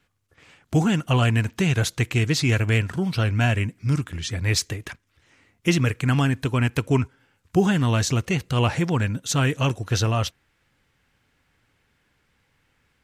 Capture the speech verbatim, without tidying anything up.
Puheenalainen tehdas tekee Vesijärveen runsain määrin myrkyllisiä nesteitä. Esimerkkinä mainittakoon, että kun puheenalaisella tehtaalla hevonen sai alkukesällä